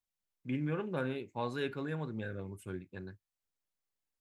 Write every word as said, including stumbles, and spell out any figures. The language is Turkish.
Bilmiyorum da hani fazla yakalayamadım yani ben bu söylediklerini.